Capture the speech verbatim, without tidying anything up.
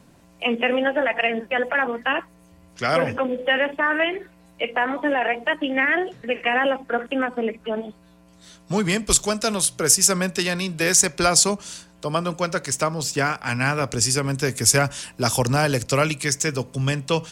en términos de la credencial para votar. Claro. Porque como ustedes saben, estamos en la recta final de cara a las próximas elecciones. Muy bien, pues cuéntanos precisamente, Janine, de ese plazo, tomando en cuenta que estamos ya a nada precisamente de que sea la jornada electoral y que este documento